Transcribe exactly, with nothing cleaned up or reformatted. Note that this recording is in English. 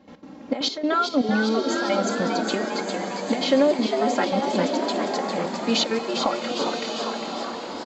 National Neuroscience Institute, National Neuroscience Institute, Fishery Port.